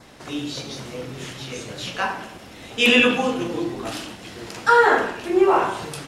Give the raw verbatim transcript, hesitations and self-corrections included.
Или любую другую бухгалтерию. А, поняла.